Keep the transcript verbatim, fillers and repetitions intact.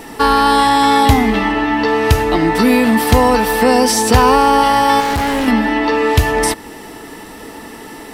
I'm breathing for the first time.